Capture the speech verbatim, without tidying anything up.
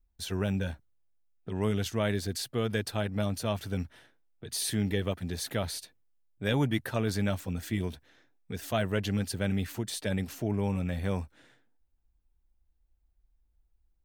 surrender. The Royalist riders had spurred their tied mounts after them, but soon gave up in disgust. There would be colours enough on the field, with five regiments of enemy foot standing forlorn on their hill.